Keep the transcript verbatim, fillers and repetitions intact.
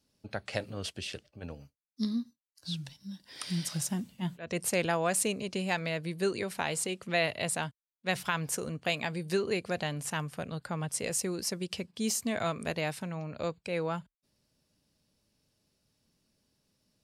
der kan noget specielt med nogen. Mm. Spændende. Interessant, ja. Og det taler jo også ind i det her med, at vi ved jo faktisk ikke, hvad, altså, hvad fremtiden bringer. Vi ved ikke, hvordan samfundet kommer til at se ud, så vi kan gisne om, hvad det er for nogle opgaver,